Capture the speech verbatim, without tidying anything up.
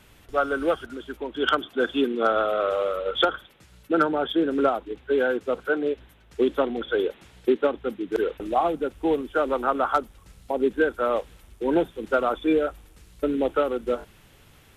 الوفد مش يكون فيه خمسة وثلاثين شخص، منهم عشرين ملاعب فيها اطار فني واطار مسير اطار طبي. العوده تكون ان شاء الله نهار الاحد ماضي ثلاثة ونصف نتاع العشيه من مطار الدار.